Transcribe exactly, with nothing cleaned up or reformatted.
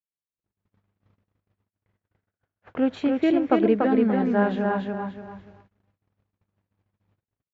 включи фильм погребенные заживо